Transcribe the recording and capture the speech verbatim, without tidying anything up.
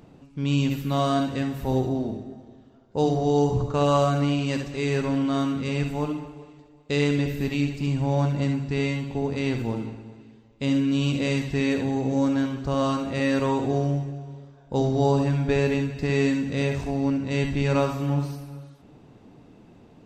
mifnan enfou o kaniyet eronan evol e mefriti hon entenko evol enni ete o onentan ero o o hemberinten echun epirazmus